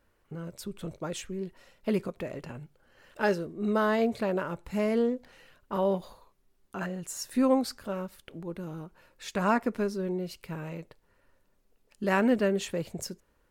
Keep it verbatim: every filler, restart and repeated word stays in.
Nahezu zum Beispiel Helikoptereltern. Also mein kleiner Appell, auch als Führungskraft oder starke Persönlichkeit, lerne deine Schwächen zu